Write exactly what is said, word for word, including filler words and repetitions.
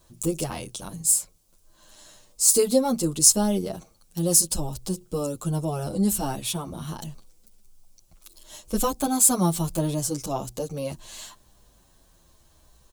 The Guidelines. Studien var inte gjord i Sverige, men resultatet bör kunna vara ungefär samma här. Författarna sammanfattade resultatet med